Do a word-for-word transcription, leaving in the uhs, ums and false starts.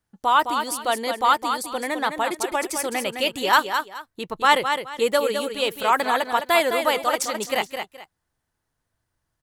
பாத்து யூஸ் பண்ணு பாத்து யூஸ் பண்ணுன்னு நான் படிச்சு படிச்சு சொன்னேனே கேட்டியா? இப்ப பாரு, ஏதோ ஒரு யூபிஐ ஃப்ராடுனால பத்தாயிரம் ரூபாய் தொலைச்சிட்டு நிக்கிற.